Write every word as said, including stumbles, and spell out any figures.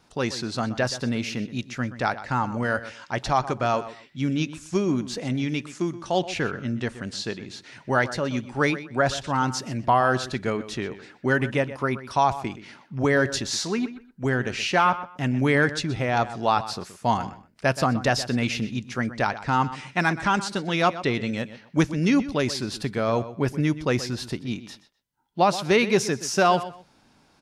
places on destination eat drink dot com, where I talk about unique foods and unique food culture in different cities, where I tell you great restaurants and bars to go to, where to get great coffee, where to sleep, where to shop, and where to have lots of fun. That's on destination eat drink dot com, and I'm constantly updating it with new places to go, with new places to eat. Las Vegas itself